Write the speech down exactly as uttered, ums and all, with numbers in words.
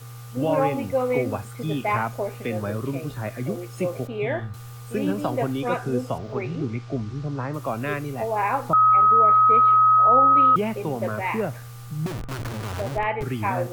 วอร์เรน โกวัสกี้ครับเป็นวัยรุ่นผู้ชายอายุสิบหกปีซึ่งทั้งสองคนนี้ก็คือสองคนที่อยู่ในกลุ่มที่ทำร้ายมาก่อนหน้านี่แหละแยกตัวมาเพื่อบุกมาทำร้ายรีน่า